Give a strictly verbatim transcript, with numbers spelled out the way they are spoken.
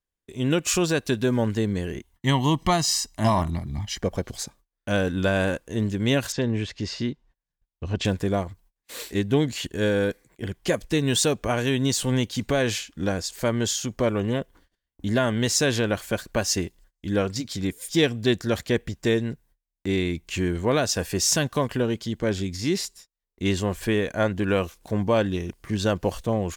une autre chose à te demander, Mary. Et on repasse... Ah là là, je suis pas prêt pour ça. Euh, la, une des meilleures scènes jusqu'ici, retiens tes larmes. Et donc, euh, le capitaine Usopp a réuni son équipage, la fameuse soupe à l'oignon. Il a un message à leur faire passer. Il leur dit qu'il est fier d'être leur capitaine et que voilà, ça fait cinq ans que leur équipage existe et ils ont fait un de leurs combats les plus importants,